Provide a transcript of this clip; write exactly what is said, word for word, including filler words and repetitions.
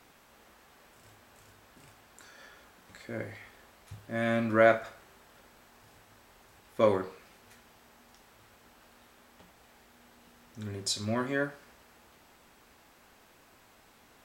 Okay, and wrap forward. I'm going to need some more here.